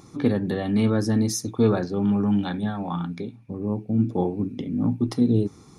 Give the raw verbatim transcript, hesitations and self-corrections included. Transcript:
Sookera ddala neebaza ne ssekwebaza omulungamya wange olw'okumpa obudde n'okutereeza.